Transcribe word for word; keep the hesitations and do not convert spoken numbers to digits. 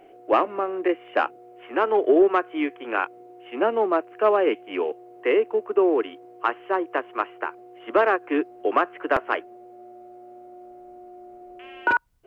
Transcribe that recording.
ワンマン列車信濃大町行きが信濃松川駅を定刻通り発車いたしました。しばらくお待ちください。